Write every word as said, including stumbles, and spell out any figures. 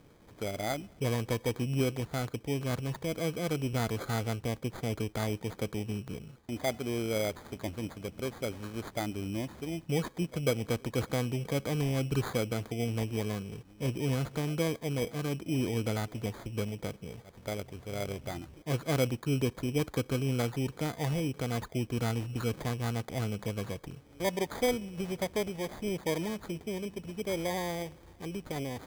Kérem, jelentette ki György házi polgármester az Aradi Városházán tartott sajtótájékoztató végén. În cadrul acestei conferințe de presă ați văzut standul nostru. Most itt bemutattuk a standunkat, amelyet Brüsszelben fogunk megjelenni. Egy olyan standal, amely Arad új oldalát igyekszik bemutatni. Az aradi küldöttséget Cătălin Lazurka, a helyi tanács kulturális bizottságának elnöke vezeti. La Bruxelles, vizitatorii vor fi informați în primul rând cu privire la ambiția noastră.